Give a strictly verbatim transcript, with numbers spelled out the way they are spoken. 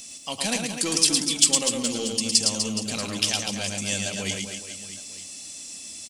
I'll kind of go through each one of them in a little detail, and then we'll kind of recap them back at the end that way.